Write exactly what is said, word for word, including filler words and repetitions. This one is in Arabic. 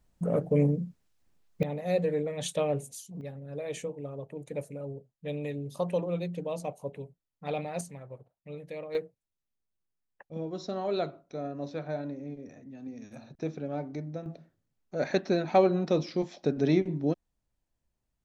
أكون يعني قادر إن أنا أشتغل في السوق، يعني ألاقي شغل على طول كده في الأول، لأن الخطوة الأولى دي بتبقى أصعب خطوة على ما أسمع برضه. ولا أنت إيه رأيك؟ هو بص انا اقول لك نصيحة يعني ايه يعني هتفرق معاك جدا. حتة نحاول ان انت تشوف تدريب